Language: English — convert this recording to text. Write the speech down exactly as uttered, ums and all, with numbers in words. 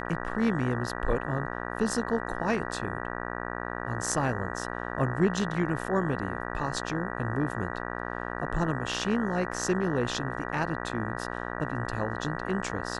a premium is put on physical quietude, on silence, on rigid uniformity of posture and movement, upon a machine-like simulation of the attitudes of intelligent interest.